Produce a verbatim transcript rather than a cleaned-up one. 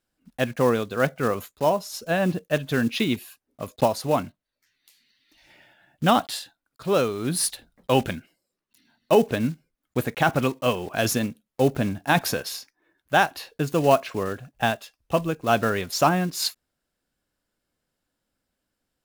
editorial director of PLOS and editor-in-chief of PLOS One. Not closed, open. Open with a capital O, as in open access. That is the watchword at Public Library of Science